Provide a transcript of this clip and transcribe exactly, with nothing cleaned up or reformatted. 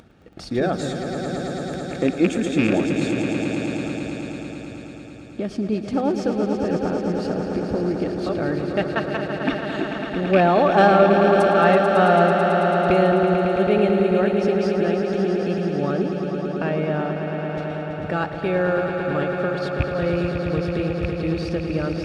Yes, and interesting ones. Yes, indeed. Tell us a little bit about yourself before we get started. Well, um, I've uh, been living in New York since nineteen eighty-one. I uh, got here, my first play was being produced at the